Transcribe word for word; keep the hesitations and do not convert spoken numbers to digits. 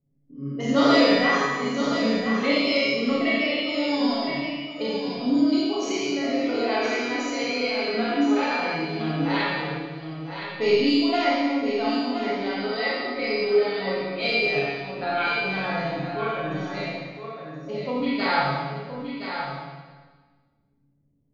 No, de verdad, no, de tú verdad, crees que uno cree que es como, es es como un imposible de lograrse en una serie, en alguna temporada, y sin embargo, película es lo que estamos terminando de ver porque dura una hora y media, la una hora es muy corta, entonces es complicado.